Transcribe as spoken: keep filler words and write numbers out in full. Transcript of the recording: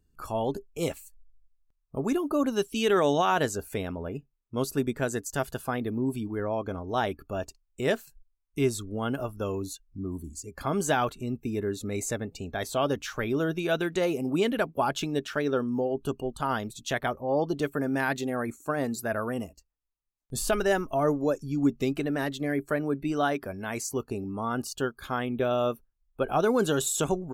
called If. Well, we don't go to the theater a lot as a family, mostly because it's tough to find a movie we're all going to like, but If is one of those movies. It comes out in theaters May seventeenth. I saw the trailer the other day, and we ended up watching the trailer multiple times to check out all the different imaginary friends that are in it. Some of them are what you would think an imaginary friend would be like, a nice-looking monster, kind of. But other ones are so